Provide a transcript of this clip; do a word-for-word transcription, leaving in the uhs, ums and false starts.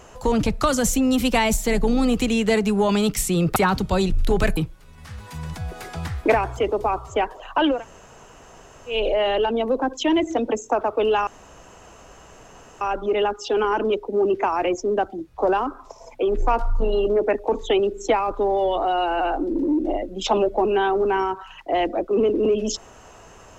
con che cosa significa essere community leader di Women X Impact, poi il tuo perché. Grazie Topazia. Allora, eh, la mia vocazione è sempre stata quella di relazionarmi e comunicare sin da piccola, e infatti il mio percorso è iniziato eh, diciamo con una eh, negli